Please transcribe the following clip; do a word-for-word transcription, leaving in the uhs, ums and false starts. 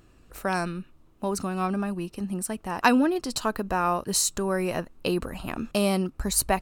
from what was going on in my week and things like that, I wanted to talk about the story of Abraham and perspective.